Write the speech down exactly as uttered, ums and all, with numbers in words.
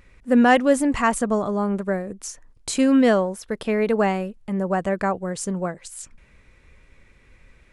The mud was impassable along the roads. Two mills were carried away, and the weather got worse and worse.